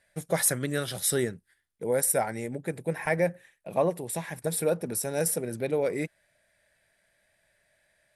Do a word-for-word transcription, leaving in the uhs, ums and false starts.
اشوفكم احسن مني انا شخصيا. اللي هو لسه يعني ممكن تكون حاجه غلط وصح في نفس الوقت، بس انا لسه بالنسبه لي هو ايه.